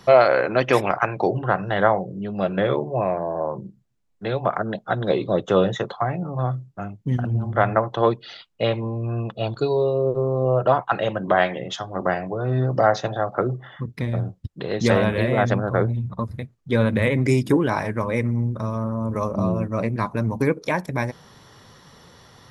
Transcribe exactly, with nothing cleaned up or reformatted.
Ờ, nói chung là anh cũng không rảnh này đâu, nhưng mà nếu mà nếu mà anh anh nghĩ ngoài trời nó sẽ thoáng hơn thôi. À, Ừ. anh không rảnh đâu thôi. Em em cứ đó, anh em mình bàn vậy xong rồi bàn với ba xem sao thử. Ok. Ừ, để Giờ là xem để ý ba xem em sao coi. thử. Ok. Giờ là để em ghi chú lại rồi em ờ, rồi ờ, Ừ. rồi em lập lên một cái group chat cho ba.